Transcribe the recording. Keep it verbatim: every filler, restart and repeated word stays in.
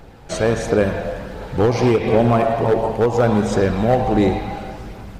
Sestre Božije pozajmice mogli